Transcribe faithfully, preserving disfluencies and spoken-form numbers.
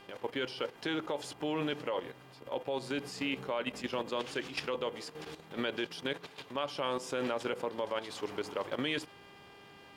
Po pierwsze, tylko wspólny projekt opozycji, koalicji rządzącej i środowisk medycznych ma szansę na zreformowanie służby zdrowia. My jest